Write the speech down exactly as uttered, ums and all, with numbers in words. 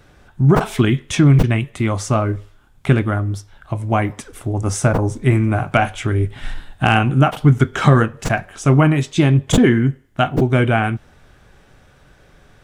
roughly two hundred eighty or so kilograms of weight for the cells in that battery. And that's with the current tech. So when it's Gen two, that will go down